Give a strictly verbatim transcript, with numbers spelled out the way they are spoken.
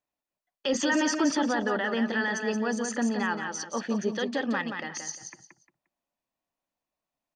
És la més conservadora d'entre les llengües escandinaves, o fins i tot germàniques.